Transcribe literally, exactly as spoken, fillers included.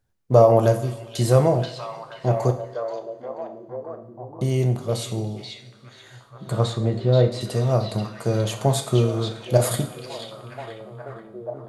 Bah, on l'a vu suffisamment. On connaît grâce aux, grâce aux médias, et cetera. Donc, euh, je pense que l'Afrique